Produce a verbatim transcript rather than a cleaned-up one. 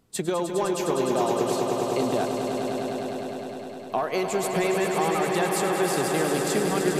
to go one trillion dollars in debt. Our interest payment on our debt service is nearly two hundred